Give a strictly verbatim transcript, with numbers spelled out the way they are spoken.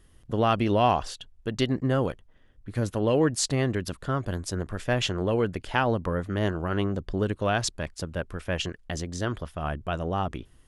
The lobby lost, but didn't know it, because the lowered standards of competence in the profession lowered the caliber of men running the political aspects of that profession as exemplified by the lobby.